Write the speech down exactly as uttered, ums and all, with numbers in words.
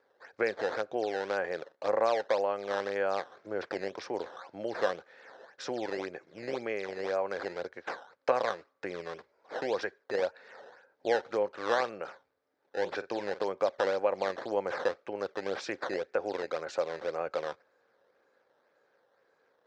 V T X kuuluu näihin Rautalangan ja myöskin niin kuin suurmusan suuriin nimiin ja on esimerkiksi Tarantinon suosikkeja. Walk Don't Run on se tunnetuin kappale ja varmaan Suomesta tunnettu myös siksi, että Hurricanes on sen aikanaan